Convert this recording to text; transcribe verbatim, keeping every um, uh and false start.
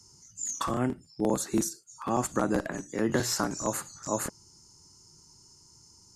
Khan was his half-brother and eldest son of of.